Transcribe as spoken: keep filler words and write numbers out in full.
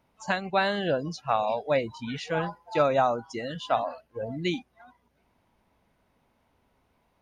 参观人潮未提升，就要减少人力。